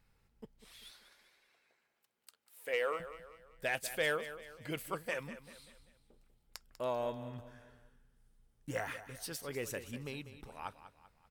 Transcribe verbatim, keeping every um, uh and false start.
Fair. That's, That's fair. fair. Good for him. Um, yeah, it's just like I said, he made Brock